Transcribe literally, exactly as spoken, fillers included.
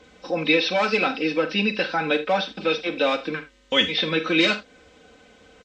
om deur Swaziland, Eswatini te gaan. My pas was nie op datum. Oei. So my collega